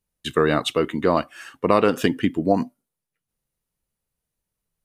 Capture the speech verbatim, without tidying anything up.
he's a very outspoken guy. But I don't think people want